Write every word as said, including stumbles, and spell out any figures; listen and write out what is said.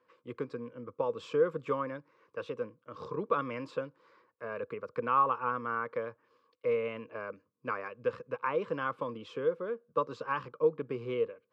Je kunt een, een bepaalde server joinen. Daar zit een, een groep aan mensen. Uh, daar kun je wat kanalen aanmaken. En uh, nou ja, de, de eigenaar van die server, dat is eigenlijk ook de beheerder.